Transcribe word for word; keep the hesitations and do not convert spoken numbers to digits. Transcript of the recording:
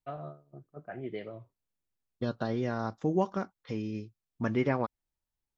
có có cảnh gì đẹp không? Giờ tại à, Phú Quốc á thì mình đi ra ngoài